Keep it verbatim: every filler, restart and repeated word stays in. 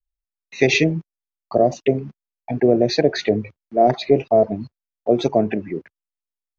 Fishing, crafting, and to a lesser extent large-scale farming also contribute.